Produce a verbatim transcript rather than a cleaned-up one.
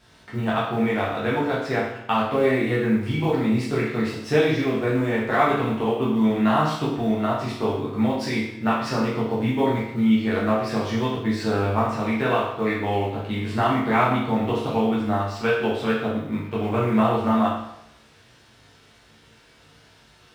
kniha Ako umiera demokracia, a to je jeden výborný historik, ktorý sa celý život venuje práve tomuto obdobiu nástupu nacistov k moci. Napísal niekoľko výborných kníh, napísal životopis Hansa Littela, ktorý bol taký známy právnikom, dostal vôbec na svetlo sveta, to bol veľmi málo známa